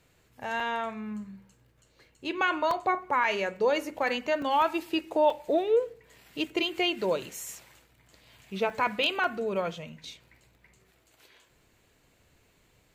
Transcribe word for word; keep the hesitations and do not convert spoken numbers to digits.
Um, e mamão papaya, dois reais e quarenta e nove centavos, ficou um real e trinta e dois centavos. Já tá bem maduro, ó, gente.